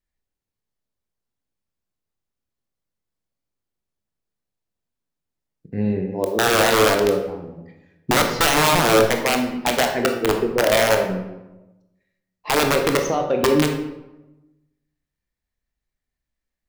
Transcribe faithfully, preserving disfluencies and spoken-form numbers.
إمم، والله أيوه، أيوه فاهمك. بُص آه، هو طبعًا حاجة حاجة زي كده آه، حاجة زي كده صعبة جامد